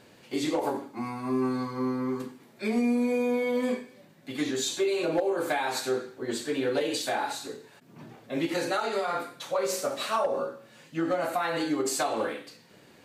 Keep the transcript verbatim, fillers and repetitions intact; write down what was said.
is you go from mm, mm, because you're spinning the motor faster or you're spinning your legs faster. And because now you have twice the power, you're going to find that you accelerate.